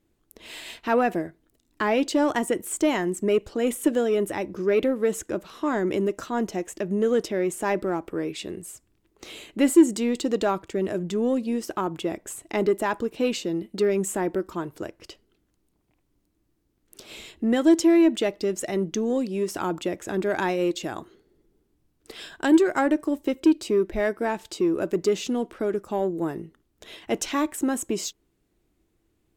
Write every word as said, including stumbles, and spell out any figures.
However, I H L as it stands may place civilians at greater risk of harm in the context of military cyber operations. This is due to the doctrine of dual-use objects and its application during cyber conflict. Military objectives and dual-use objects under I H L. Under Article fifty-two, Paragraph two of Additional Protocol one, attacks must be